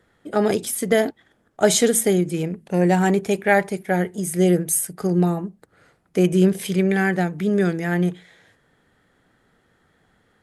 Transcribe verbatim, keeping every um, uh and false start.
Ama ikisi de aşırı sevdiğim, böyle hani tekrar tekrar izlerim, sıkılmam dediğim filmlerden. Bilmiyorum yani,